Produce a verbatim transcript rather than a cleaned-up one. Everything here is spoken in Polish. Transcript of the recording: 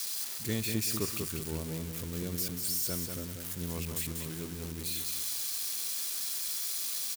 Gęsiej skórki wywołane imponującym wstępem nie można filmowi odmówić.